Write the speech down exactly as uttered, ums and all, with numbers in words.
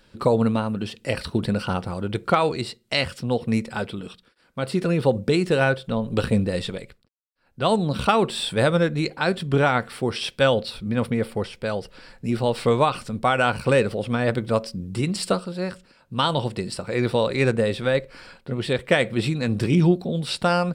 de komende maanden dus echt goed in de gaten houden. De kou is echt nog niet uit de lucht. Maar het ziet er in ieder geval beter uit dan begin deze week. Dan goud. We hebben die uitbraak voorspeld, min of meer voorspeld. In ieder geval verwacht, een paar dagen geleden. Volgens mij heb ik dat dinsdag gezegd. Maandag of dinsdag, in ieder geval eerder deze week. Toen heb ik gezegd, kijk, we zien een driehoek ontstaan